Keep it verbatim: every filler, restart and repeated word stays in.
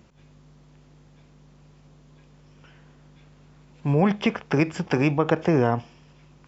мультик тридцать три богатыря